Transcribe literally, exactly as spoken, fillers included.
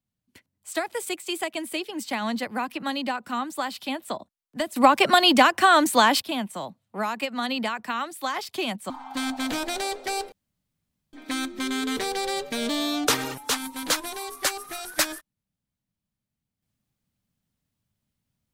Start the sixty-second savings challenge at rocketmoney.com slash cancel. That's rocketmoney.com slash cancel. rocketmoney.com slash cancel.